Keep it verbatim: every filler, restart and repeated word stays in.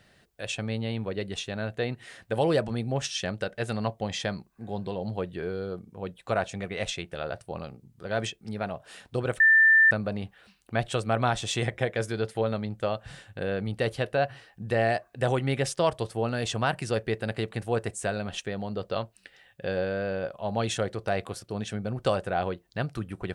eseményein, vagy egyes jelenetein, de valójában még most sem, tehát ezen a napon sem gondolom, hogy, hogy Karácsony Gergely esélytelen lett volna. Legalábbis nyilván a Dobrev szembeni meccs az már más esélyekkel kezdődött volna, mint, a, mint egy hete, de, de hogy még ez tartott volna, és a Márki-Zay Péternek egyébként volt egy szellemes félmondata a mai sajtótájékoztatón is, amiben utalt rá, hogy nem tudjuk, hogy a